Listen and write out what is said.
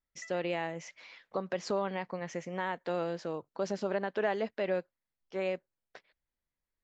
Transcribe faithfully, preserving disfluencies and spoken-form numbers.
historias con personas, con asesinatos o cosas sobrenaturales, pero que